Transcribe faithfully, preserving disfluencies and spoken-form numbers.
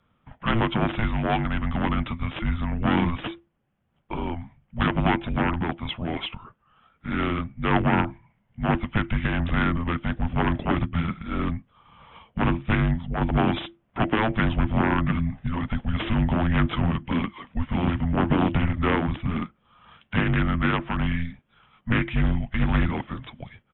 pretty much all season long and even going into this season was um, we have a lot to learn about this roster. And now we're north of fifty games in, and I think we've learned quite a bit. And one of the things, one of the most profound things we've learned, and you know, I think we assumed going into it, but we feel even more validated now, is that Damian and Anthony make you elite offensively.